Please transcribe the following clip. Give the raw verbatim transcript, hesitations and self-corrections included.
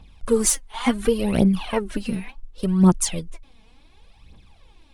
grows heavier and heavier, he muttered.